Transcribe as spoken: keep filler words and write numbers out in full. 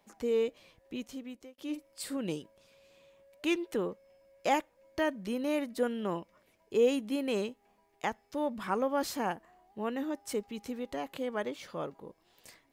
পৃথিবীতে কিচ্ছু নেই, কিন্তু একটা দিনের জন্য এই দিনে এত ভালোবাসা, মনে হচ্ছে পৃথিবীটা একেবারে স্বর্গ।